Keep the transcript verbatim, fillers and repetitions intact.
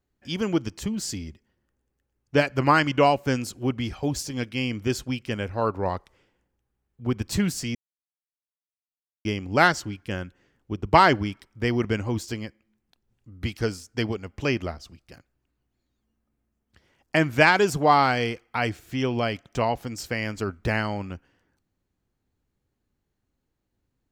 even with the two seed, that the Miami Dolphins would be hosting a game this weekend at Hard Rock with the two seed game last weekend. With the bye week, they would have been hosting it because they wouldn't have played last weekend. And that is why I feel like Dolphins fans are down